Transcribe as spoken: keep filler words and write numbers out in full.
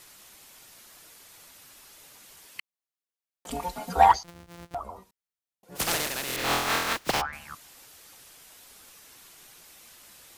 Glass.